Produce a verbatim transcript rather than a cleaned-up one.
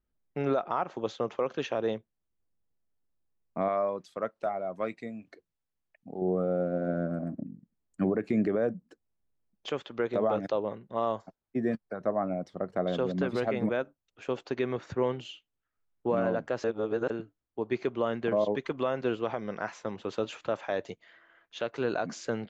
لا عارفه بس ما اتفرجتش عليه. اه، واتفرجت على فايكنج و وبريكنج باد. شفت بريكنج باد طبعا طبعا اه. اكيد انت طبعا اتفرجت على، شفت ما فيش حد بريكنج ما... باد وشفت جيم اوف ثرونز ولا اه. كاسا دي بابل وبيكي بلايندرز. اه. بيكي بلايندرز واحد من احسن المسلسلات شفتها في حياتي. شكل الاكسنت